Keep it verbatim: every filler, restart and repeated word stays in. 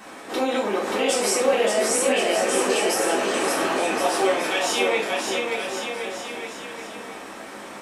Не люблю. Прежде всего, я же семейное сотрудничество. Он по-своему красивый, красивый, красивый.